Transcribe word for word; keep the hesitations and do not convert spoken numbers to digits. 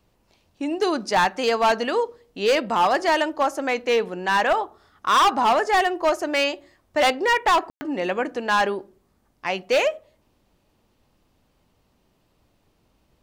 హిందూ జాతీయవాదులు ఏ భావజాలం కోసమైతే ఉన్నారో ఆ భావజాలం కోసమే ప్రజ్ఞా ఠాకూర్ నిలబడుతున్నారు. అయితే